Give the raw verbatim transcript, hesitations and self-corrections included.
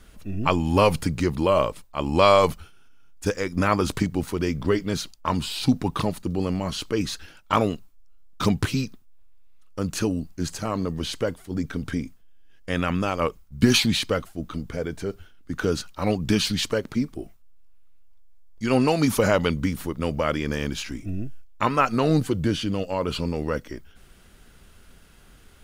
Mm-hmm. I love to give love. I love to acknowledge people for their greatness. I'm super comfortable in my space. I don't compete until it's time to respectfully compete. And I'm not a disrespectful competitor because I don't disrespect people. You don't know me for having beef with nobody in the industry. Mm-hmm. I'm not known for dishing no artist on no record.